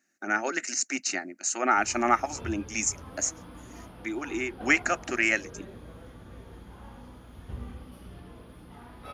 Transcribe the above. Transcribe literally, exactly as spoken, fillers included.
انا هقول لك السبيتش يعني، بس هو انا عشان انا حافظ بالانجليزي للاسف. بيقول ايه؟ wake up to reality.